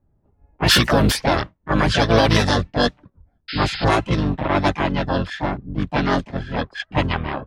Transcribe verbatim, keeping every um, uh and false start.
Així consta, la major glòria del tot, mesclat i l'untarró de canya dolça, dit en altres llocs canyamel.